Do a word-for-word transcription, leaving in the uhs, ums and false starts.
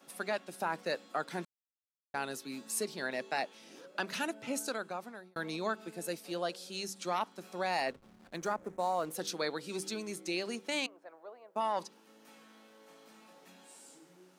forget the fact that our country is down as we sit here in it, but I'm kind of pissed at our governor here in New York because I feel like he's dropped the thread and dropped the ball in such a way where he was doing these daily things and really involved.